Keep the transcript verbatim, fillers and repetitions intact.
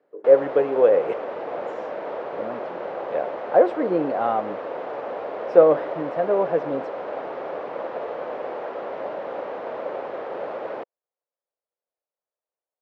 everybody away. Yeah. I was reading, um, so Nintendo has made...